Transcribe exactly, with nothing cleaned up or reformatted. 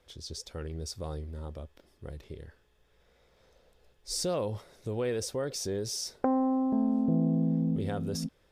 which is just turning this volume knob up right here. So the way this works is we have this